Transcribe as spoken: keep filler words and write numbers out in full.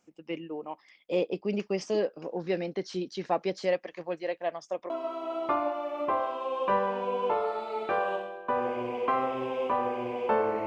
belluno. E e quindi questo o ovviamente ci ci fa piacere perché vuol dire che la nostra pro